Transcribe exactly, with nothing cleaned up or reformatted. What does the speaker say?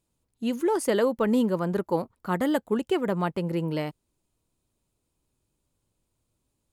இவ்ளோ செலவு பண்ணி இங்க வந்திருக்கோம், கடல்ல குளிக்க விட மாட்டேங்கறீங்களே.